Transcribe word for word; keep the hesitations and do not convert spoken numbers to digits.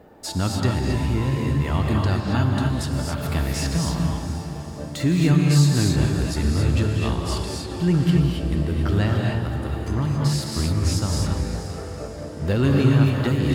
Snugged in here in the Arghandab Mountains of Afghanistan, two young snow leopards emerge at last, blinking in the glare of the bright spring sun. They'll only have days